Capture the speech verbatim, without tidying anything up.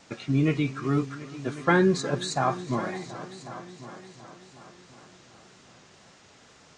The community group, the Friends of South Moray.